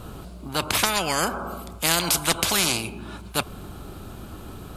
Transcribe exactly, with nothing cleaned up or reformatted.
the power and the plea. The